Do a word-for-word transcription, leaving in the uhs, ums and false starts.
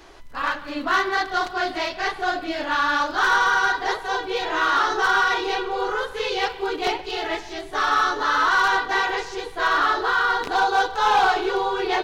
Как Ивана то хозяйка собирала, да собирала, ему русые кудерки расчесала, да расчесала, золотою